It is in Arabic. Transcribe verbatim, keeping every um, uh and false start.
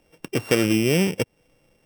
إسرائيليين